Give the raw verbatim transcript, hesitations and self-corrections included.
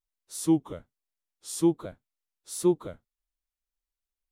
Сука, сука, сука.